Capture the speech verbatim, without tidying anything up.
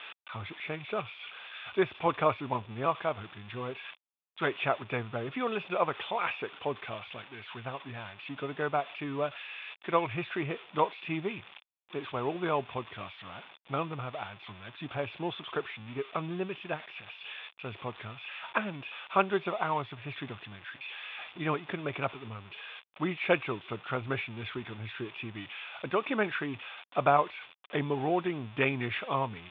How has it changed us? This podcast is one from the archive. I hope you enjoy it. Great chat with David Berry. If you want to listen to other classic podcasts like this without the ads, you've got to go back to uh, good old history hit dot t v. It's where all the old podcasts are at. None of them have ads on there. Because you pay a small subscription, you get unlimited access to those podcasts and hundreds of hours of history documentaries. You know what? You couldn't make it up at the moment. We scheduled for transmission this week on History at T V a documentary about a marauding Danish army